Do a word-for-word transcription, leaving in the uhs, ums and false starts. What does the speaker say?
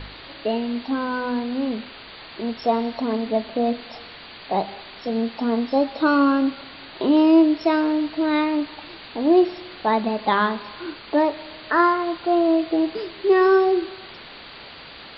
Bentani, and sometimes a pit, but sometimes a ton, and sometimes a wish for the dog, but I didn't know.